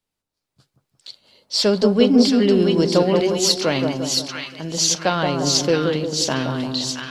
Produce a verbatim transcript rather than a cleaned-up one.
So the wind blew with all its strength, and the sky was filled with sound.